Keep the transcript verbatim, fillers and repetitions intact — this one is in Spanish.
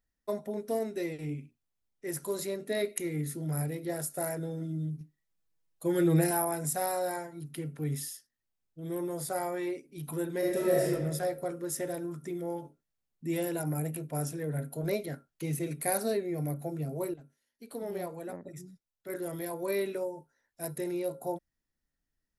a un punto donde es consciente de que su madre ya está en un, como en una edad avanzada y que pues uno no sabe, y cruelmente le decía, no sabe cuál pues será el último día de la madre que pueda celebrar con ella, que es el caso de mi mamá con mi abuela. Y como mi abuela pues Ujú. perdió a mi abuelo, ha tenido